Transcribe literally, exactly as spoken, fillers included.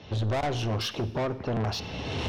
Els vasos que porten la